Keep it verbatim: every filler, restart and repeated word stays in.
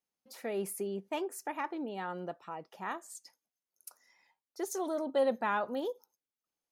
Tracy. Thanks for having me on the podcast. Just a little bit about me.